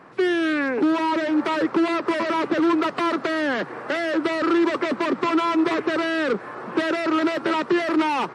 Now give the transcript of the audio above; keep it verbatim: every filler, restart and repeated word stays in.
cuarenta y cuatro de la segunda parte. El derribo que forzó Nando a Serer. Serer le mete la pierna.